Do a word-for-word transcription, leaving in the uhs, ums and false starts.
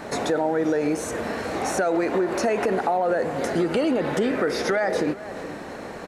Gentle release. So we, we've taken all of that. You're getting a deeper stretch. And